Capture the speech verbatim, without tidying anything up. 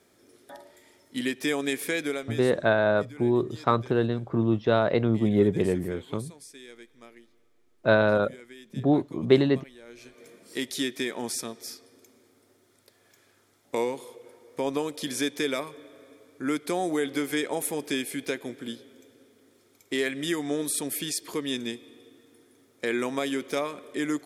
Ve e, bu santralin kurulacağı en uygun yeri belirliyorsun. E, bu belirledi. Or, pendant qu'ils étaient là, le temps où elle devait enfanter fut accompli, et elle mit au monde son fils premier-né. Elle l'emmaillota et le